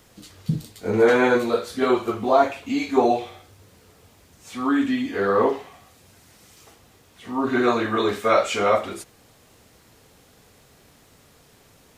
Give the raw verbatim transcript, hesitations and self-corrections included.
And then let's go with the Black Eagle three D arrow. It's really, really fat shaft. It's